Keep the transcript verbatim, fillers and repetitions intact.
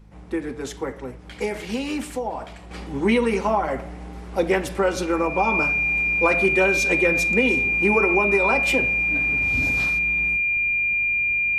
did it this quickly. If he fought really hard against President Obama, like he does against me, he would have won the election.